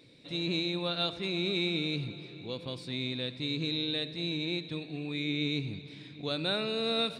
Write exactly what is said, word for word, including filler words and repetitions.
وأخيه وفصيلته التي تؤويه ومن